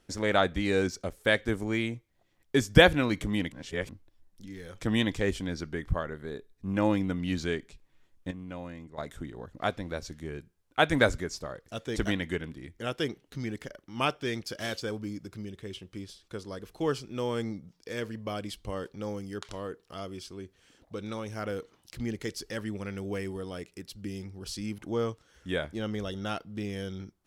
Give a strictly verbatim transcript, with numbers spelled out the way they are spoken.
translate ideas effectively. It's definitely communication. Yeah. Communication is a big part of it. Knowing the music and knowing like who you're working with. I think that's a good I think that's a good start I think, to being I, a good M D. And I think communicate. My thing to add to that would be the communication piece. Because, like, of course, knowing everybody's part, knowing your part, obviously, but knowing how to communicate to everyone in a way where, like, it's being received well. Yeah. You know what I mean? Like, not being